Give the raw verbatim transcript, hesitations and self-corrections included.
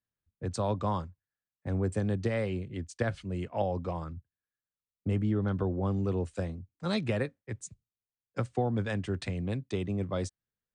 It's all gone. And within a day, it's definitely all gone. Maybe you remember one little thing. And I get it. It's a form of entertainment, dating advice.